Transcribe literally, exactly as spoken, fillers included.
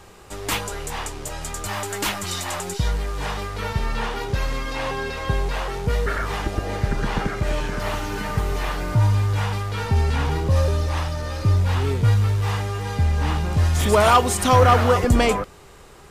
Swear I was told I wouldn't make